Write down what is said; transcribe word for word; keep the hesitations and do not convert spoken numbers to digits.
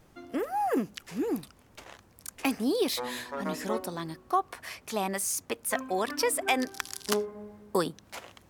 Mm, mm. En hier, een grote lange kop, kleine spitse oortjes en... Oei,